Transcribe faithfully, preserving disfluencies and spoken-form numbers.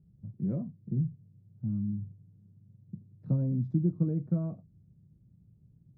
Ja, ich. Ähm, ich hatte einen Studienkollegen,